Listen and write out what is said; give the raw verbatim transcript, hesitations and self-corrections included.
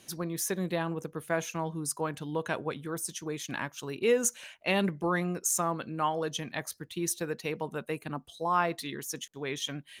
when you're sitting down with a professional who's going to look at what your situation actually is and bring some knowledge and expertise to the table that they can apply to your situation